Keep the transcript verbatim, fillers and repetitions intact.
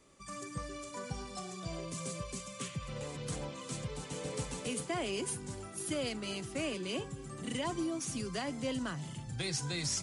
Esta es C M F L Radio Ciudad del Mar. Desde